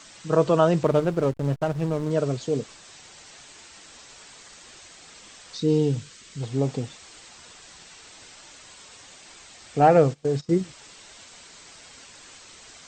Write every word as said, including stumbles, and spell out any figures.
roto nada importante, pero que me están haciendo mierda el suelo. Sí, los bloques. Claro, pues sí.